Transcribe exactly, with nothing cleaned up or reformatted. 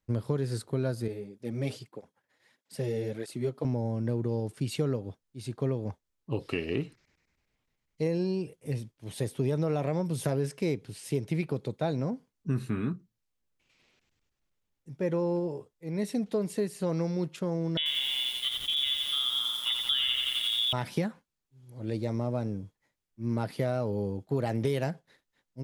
mejores escuelas de, de México. Se recibió como neurofisiólogo y psicólogo. Ok. Él, es, pues estudiando la rama, pues sabes que, pues científico total, ¿no? Ujú. Pero en ese entonces sonó mucho una magia, o le llamaban magia o curandera,